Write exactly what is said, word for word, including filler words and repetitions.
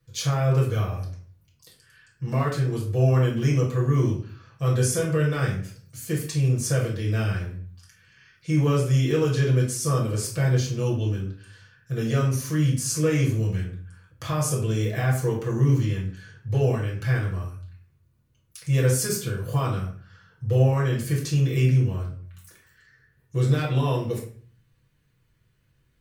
a child of God. Martin was born in Lima, Peru on December ninth, fifteen seventy-nine. He was the illegitimate son of a Spanish nobleman and a young freed slave woman, possibly Afro-Peruvian, born in Panama. He had a sister, Juana, born in fifteen eighty-one. It was not long before